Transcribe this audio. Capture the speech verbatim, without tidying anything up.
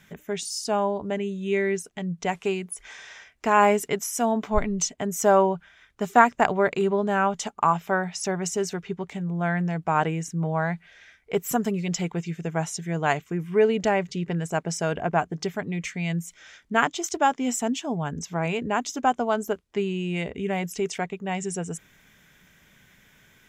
for so many years and decades. Guys, it's so important. And so the fact that we're able now to offer services where people can learn their bodies more, it's something you can take with you for the rest of your life. We've really dived deep in this episode about the different nutrients, not just about the essential ones, right? Not just about the ones that the United States recognizes as